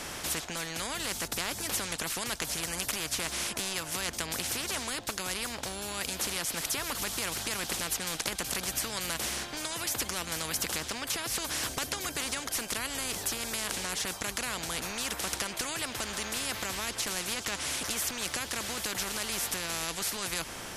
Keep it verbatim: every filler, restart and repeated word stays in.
ноль ноль. Это пятница, у микрофона Катерина Некречия. И в этом эфире мы поговорим о интересных темах. Во-первых, первые пятнадцать минут это традиционно новости, главные новости к этому часу. Потом мы перейдем к центральной теме нашей программы. Мир под контролем, пандемия, права человека и СМИ. Как работают журналисты в условиях